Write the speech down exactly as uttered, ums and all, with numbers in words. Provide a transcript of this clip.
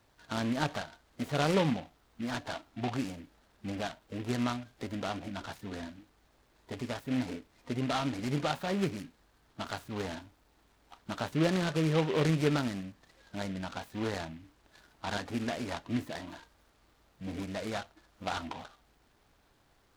ni ata ni saralomo ni ata bugiin niga ingemang tedimba amhi nakasuyan tedi kasimhe tedimba amhi tedimba asayihin nakasuyan nakasuyan nga kay ori gemangin ngay minakasuyan arad hila iyak misay nga ni hila iyak ba anggor